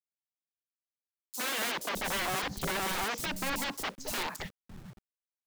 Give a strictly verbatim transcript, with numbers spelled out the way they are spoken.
Alright, thank you very much. You have a fantastic talk.